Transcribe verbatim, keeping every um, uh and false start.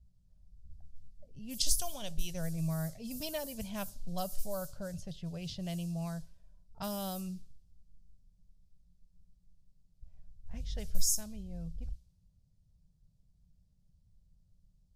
you just don't want to be there anymore. You may not even have love for a current situation anymore. Um, actually, for some of you, give